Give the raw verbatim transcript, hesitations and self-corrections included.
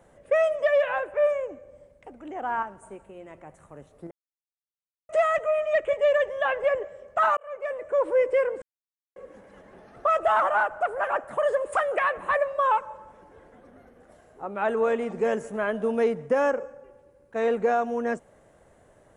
فين جايه فين؟ كتقول لي راه مسكينه كتخرج تاكوين هي كي دايره هاد اللعب ديال الطابله ديال الكوفيتير وظاهره الطفله غتخرج مصنقعه بحال امها. مع الوالد جالس ما عنده ما يدار كيلقى مناسب